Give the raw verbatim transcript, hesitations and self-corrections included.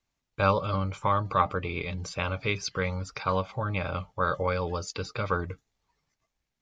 Bell owned farm property in Santa Fe Springs, California, where oil was discovered.